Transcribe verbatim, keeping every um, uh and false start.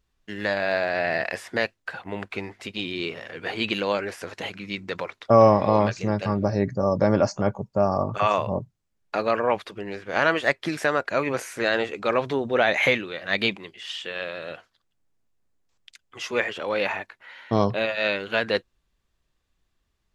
الأسماك ممكن تيجي البهيج اللي هو لسه فاتح جديد ده برضه. اه بقول اه، لك سمعت عن انت. بهيج ده، آه، بيعمل اسماك وبتاع كذا اه، حاجة. جربته. بالنسبة انا مش اكل سمك قوي، بس يعني جربته وبقول عليه حلو، يعني عجبني، مش آه، مش وحش او اي حاجة. اه. آه، غدا